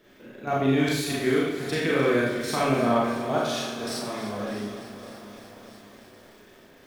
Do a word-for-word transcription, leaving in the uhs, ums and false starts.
not be news to you, particularly as we sung about much this morning already.